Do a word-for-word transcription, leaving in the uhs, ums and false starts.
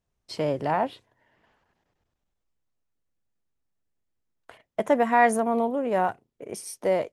şeyler. E tabii her zaman olur ya işte